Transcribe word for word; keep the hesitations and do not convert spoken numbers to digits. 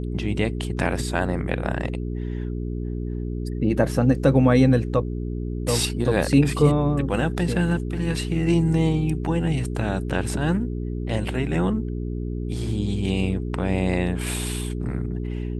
Yo diría que Tarzán, en verdad. eh. Sí, Tarzán está como ahí en el top, top, Sí, o top sea, fíjate, te cinco. pones a pensar Sí. en las películas así de Disney buenas y está Tarzán, El Rey León y eh, pues mm,